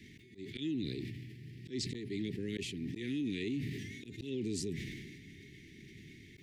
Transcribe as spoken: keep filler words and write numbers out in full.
The only peacekeeping operation, the only upholders of